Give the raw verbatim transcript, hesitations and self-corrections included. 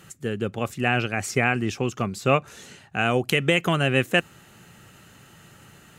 de, de profilage racial, des choses comme ça. Euh, au Québec, on avait fait